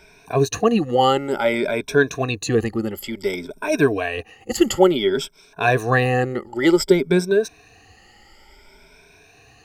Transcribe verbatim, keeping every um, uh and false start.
I was twenty-one. I, I turned twenty-two, I think, within a few days. Either way, it's been twenty years. I've ran real estate business.